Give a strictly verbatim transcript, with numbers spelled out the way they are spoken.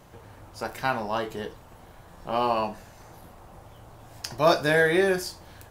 So I kind of like it. Um, but there he is.